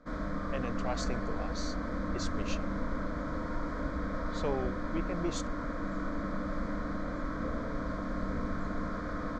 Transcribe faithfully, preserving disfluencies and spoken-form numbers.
and entrusting to us His mission. So we can be strong.